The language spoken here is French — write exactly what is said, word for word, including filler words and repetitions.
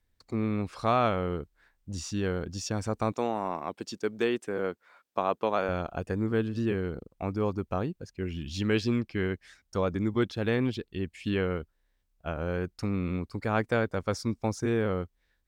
Qu'on fera, heu, d'ici, heu, d'ici un certain temps, un un petit update, heu, par rapport à à ta nouvelle vie, heu, en dehors de Paris. Parce que j'i j'imagine que tu auras des nouveaux challenges et puis, heu heu, ton ton caractère et ta façon de penser, heu